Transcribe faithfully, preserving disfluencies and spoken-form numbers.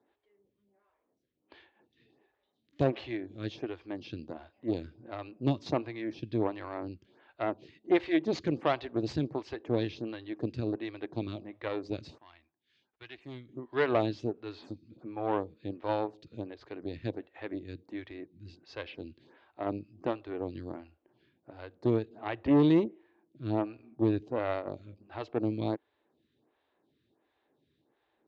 Thank you. I should have mentioned that. Yeah, um, not something you should do on your own. Uh, if you're just confronted with a simple situation and you can tell the demon to come out and it goes, that's fine. But if you realize that there's more involved and it's going to be a heavy, heavier duty session, um, don't do it on your own. Uh, do it ideally um, with uh, husband and wife.